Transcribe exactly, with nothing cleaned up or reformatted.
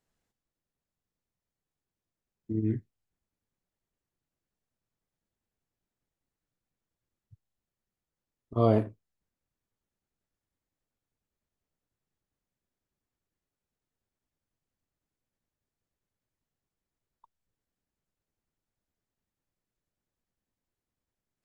Mhm. Ouais.